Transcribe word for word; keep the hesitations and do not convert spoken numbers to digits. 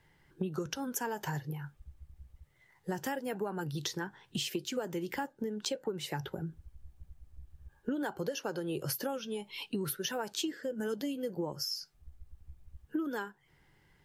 Migocząca latarnia. Latarnia była magiczna i świeciła delikatnym, ciepłym światłem. Luna podeszła do niej ostrożnie i usłyszała cichy, melodyjny głos. Luna,